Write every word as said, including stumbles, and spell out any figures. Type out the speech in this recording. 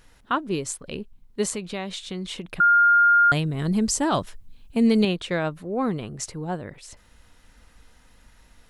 Obviously, the suggestion should come from the layman himself, in the nature of warnings to others.